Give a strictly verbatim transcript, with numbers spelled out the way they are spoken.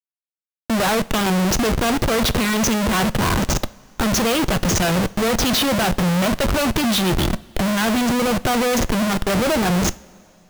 Welcome to the Front Porch Parenting Podcast. On today's episode, we'll teach you about the mythical Gajiti and how these little buggers can help your little ones